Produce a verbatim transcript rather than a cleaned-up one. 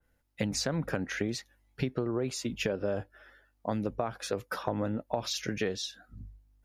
In some countries, people race each other on the backs of common ostriches.